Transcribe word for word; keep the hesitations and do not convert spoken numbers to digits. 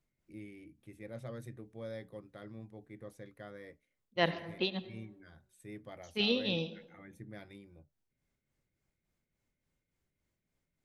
y quisiera saber si tú puedes contarme un poquito acerca de, De de Argentina. Argentina, sí, para saber, Sí, a ver si me animo.